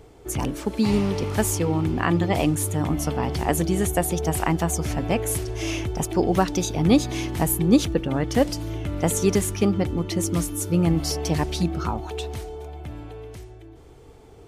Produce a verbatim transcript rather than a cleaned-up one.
soziale Phobien, Depressionen, andere Ängste und so weiter. Also dieses, dass sich das einfach so verwächst, das beobachte ich eher nicht, was nicht bedeutet, dass jedes Kind mit Mutismus zwingend Therapie braucht.